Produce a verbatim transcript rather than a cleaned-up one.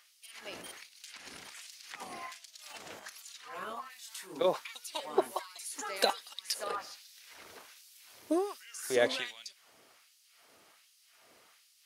Oh. God. We actually won.